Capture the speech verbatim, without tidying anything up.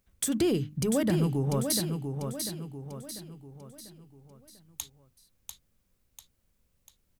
Today, the weather no go hot. The weather no go hot.